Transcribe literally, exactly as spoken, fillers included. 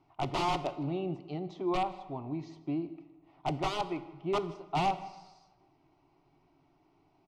a God that leans into us when we speak, a God that gives us